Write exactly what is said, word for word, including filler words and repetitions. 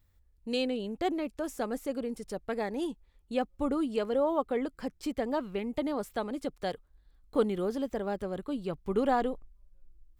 నేను ఇంటర్నెట్తో సమస్య గురించి చెప్పగానే, ఎప్పుడూ ఎవరో ఒకళ్ళు ఖచ్చితంగా వెంటనే వస్తామని చెప్తారు. కొన్ని రోజుల తర్వాత వరకు ఎప్పుడూ రారు.